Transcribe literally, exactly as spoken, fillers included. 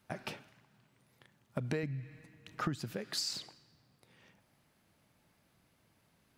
a big crucifix.